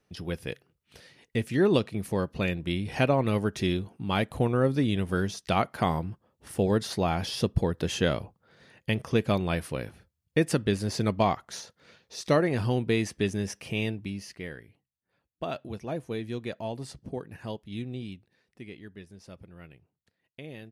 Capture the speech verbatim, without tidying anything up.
with it. If you're looking for a plan B, head on over to mycorneroftheuniverse.com forward slash support the show and click on LifeWave. It's a business in a box. Starting a home-based business can be scary, but with LifeWave, you'll get all the support and help you need to get your business up and running. And